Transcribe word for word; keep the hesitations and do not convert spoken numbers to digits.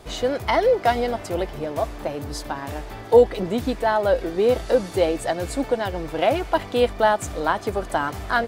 En kan je natuurlijk heel wat tijd besparen. Ook digitale weerupdates en het zoeken naar een vrije parkeerplaats laat je voortaan aan